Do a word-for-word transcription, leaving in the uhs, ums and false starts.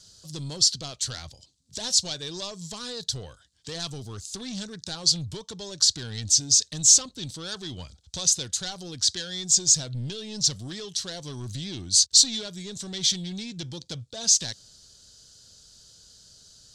The most about travel. That's why they love Viator. They have over three hundred thousand bookable experiences and something for everyone. Plus, their travel experiences have millions of real traveler reviews, so you have the information you need to book the best activities.